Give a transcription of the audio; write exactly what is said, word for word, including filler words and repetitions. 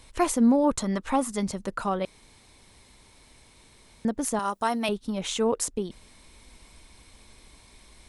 Professor Morton, the president of the college, the bazaar by making a short speech.